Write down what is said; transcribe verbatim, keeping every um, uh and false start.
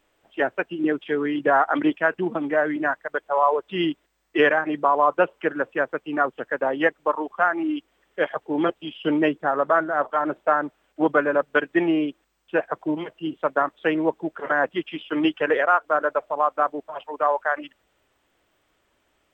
سیاسەتی نێوچەوەی دا ئەمریکا دوو هەنگاوینا کە بە تەواوەتی ئێرانی باڵا دەست کرد لە سیاسەتی ناوچەکەدا، یەک بەڕووخانی حکوومەتی سونەی تاالبان لە ئەفغانستان و بە لە بردننی حکوومەتی سەدام حوسەین وەکو کەمایەتێکی سونی کە لە عێراقدا لە دەسەڵاتدا بوو پاش ڕووداوەکانی